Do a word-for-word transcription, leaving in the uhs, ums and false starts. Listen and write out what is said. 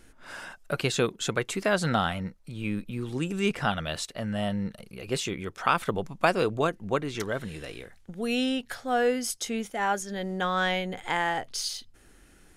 Okay, so so by two thousand nine, you you leave The Economist, and then I guess you're you're profitable. But by the way, what what is your revenue that year? We closed two thousand nine at